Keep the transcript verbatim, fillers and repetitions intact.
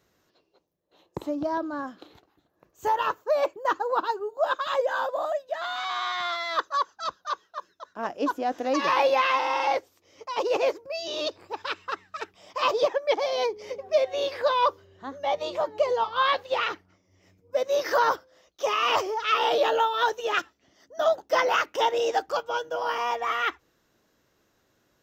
Se llama Serafina Guaguayabuya. Ah, ese ha traído. ¡Ella es! ¡Ella es mi hija! Ella me, me dijo, ¿Ah? me dijo que lo odia. Me dijo que a ella lo odia. Nunca le ha querido como no era.